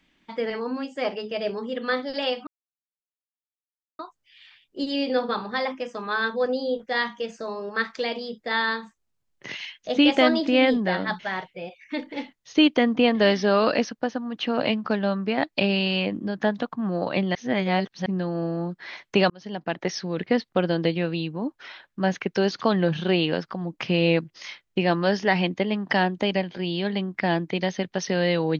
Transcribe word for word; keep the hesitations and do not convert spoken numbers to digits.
tenemos muy cerca y queremos ir más lejos y nos vamos a las que son más bonitas, que son más claritas. Es Sí, que te son islitas entiendo. aparte. Sí, te entiendo. Eso, eso pasa mucho en Colombia, eh, no tanto como en las de allá, sino digamos en la parte sur, que es por donde yo vivo, más que todo es con los ríos, como que digamos la gente le encanta ir al río, le encanta ir a hacer paseo de olla.